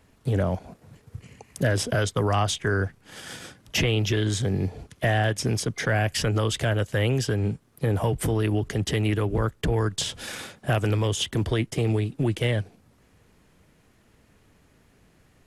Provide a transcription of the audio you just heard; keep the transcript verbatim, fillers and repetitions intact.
you know, as as the roster changes and adds and subtracts and those kind of things, and and hopefully we'll continue to work towards having the most complete team we, we can.